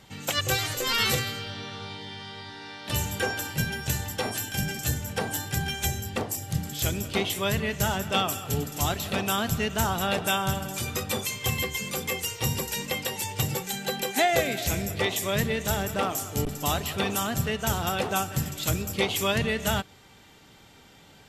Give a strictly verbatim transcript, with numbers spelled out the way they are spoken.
शंखेश्वर दादा ओ पार्श्वनाथ दादा, हे शंखेश्वर दादा ओ पार्श्वनाथ दादा, शंखेश्वर दादा।